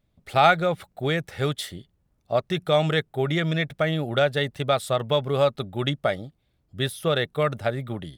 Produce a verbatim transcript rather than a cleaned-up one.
Flag of Kuwait ହେଉଛି ଅତି କମ୍‌ରେ କୋଡ଼ିଏ ମିନିଟ୍ ପାଇଁ ଉଡ଼ାଯାଇଥିବା ସର୍ବବୃହତ୍ ଗୁଡ଼ି ପାଇଁ ବିଶ୍ୱ ରେକର୍ଡଧାରୀ ଗୁଡ଼ି ।